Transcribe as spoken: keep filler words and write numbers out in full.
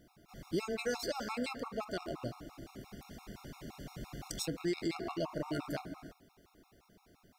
yang merasa hanya perbuatan Allah seperti yang Allah firmankan